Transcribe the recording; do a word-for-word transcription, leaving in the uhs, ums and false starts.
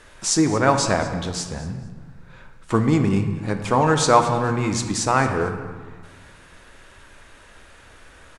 See what else happened just then. For Mimi had thrown herself on her knees beside her